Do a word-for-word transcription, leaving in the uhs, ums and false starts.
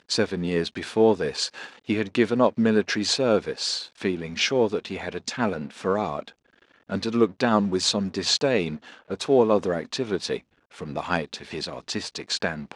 Seven years before this, he had given up military service, feeling sure that he had a talent for art, and had looked down with some disdain at all other activity from the height of his artistic standpoint.